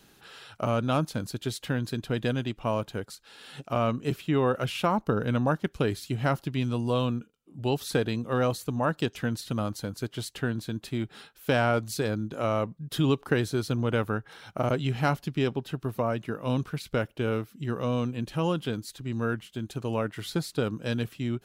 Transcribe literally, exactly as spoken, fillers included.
Uh, nonsense. It just turns into identity politics. Um, if you're a shopper in a marketplace, you have to be in the lone wolf setting, or else the market turns to nonsense. It just turns into fads and uh, tulip crazes and whatever. Uh, you have to be able to provide your own perspective, your own intelligence to be merged into the larger system. And if you